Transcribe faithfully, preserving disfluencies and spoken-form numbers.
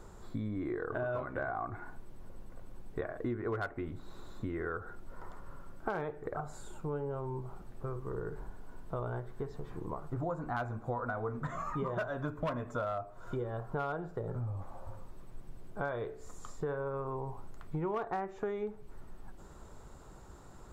here. We're uh, going down. Yeah, it would have to be here. Alright, yeah. I'll swing them over. Oh, and I guess I should mark. If it wasn't as important, I wouldn't. Yeah. At this point, it's uh. Yeah. No, I understand. All right. So, you know what? Actually,